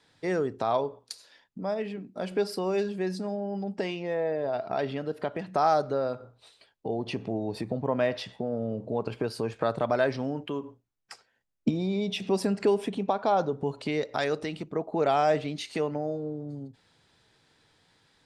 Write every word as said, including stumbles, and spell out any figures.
eu e tal. Mas as pessoas às vezes não, não têm, é, a agenda fica apertada, ou tipo, se compromete com, com outras pessoas para trabalhar junto. E tipo, eu sinto que eu fico empacado, porque aí eu tenho que procurar gente que eu não,